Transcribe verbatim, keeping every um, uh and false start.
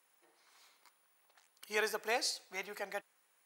Here is the place where you can get